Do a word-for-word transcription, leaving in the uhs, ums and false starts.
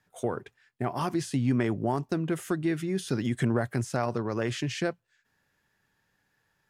court. Now, obviously, you may want them to forgive you so that you can reconcile the relationship.